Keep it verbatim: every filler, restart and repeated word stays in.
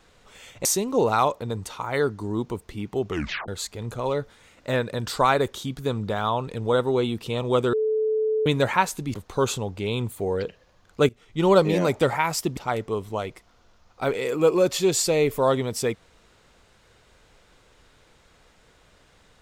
And single out an entire group of people based on their skin color and, and try to keep them down in whatever way you can, whether, I mean, there has to be personal gain for it. Like, you know what I mean? Yeah. Like, there has to be type of, like, I, let, let's just say, for argument's sake,